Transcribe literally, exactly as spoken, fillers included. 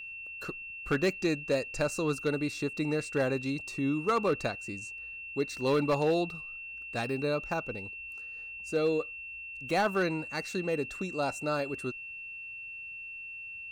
c- predicted that Tesla was going to be shifting their strategy to robo-taxis, which, lo and behold, that ended up happening. So Gavin actually made a tweet last night, which was